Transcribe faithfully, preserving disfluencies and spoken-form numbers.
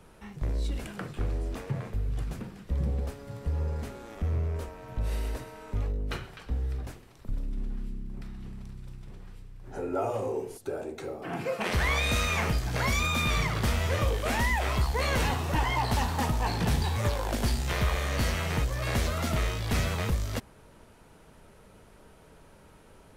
Hello, Statica.